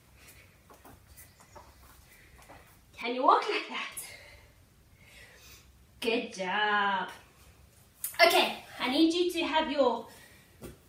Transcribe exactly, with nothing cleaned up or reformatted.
Can you walk like that? Good job. Okay, I need you to have your